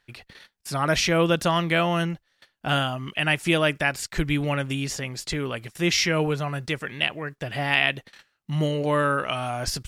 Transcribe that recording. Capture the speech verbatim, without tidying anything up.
It's not a show that's ongoing. Um, and I feel like that's could be one of these things too. Like if this show was on a different network that had more uh, sub-